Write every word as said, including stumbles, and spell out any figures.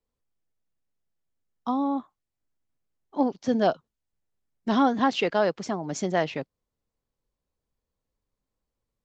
哦哦，真的。然后它雪糕也不像我们现在的雪